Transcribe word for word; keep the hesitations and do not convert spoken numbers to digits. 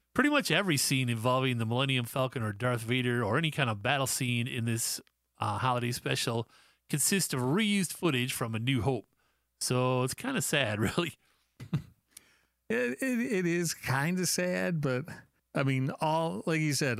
pretty much every scene involving the Millennium Falcon or Darth Vader or any kind of battle scene in this uh, holiday special consists of reused footage from A New Hope. So it's kind of sad, really. it, it, it is kind of sad, but I mean, all, like you said,